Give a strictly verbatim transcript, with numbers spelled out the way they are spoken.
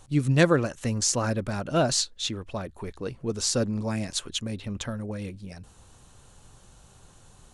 "You've never let things slide about us," she replied quickly, with a sudden glance which made him turn away again.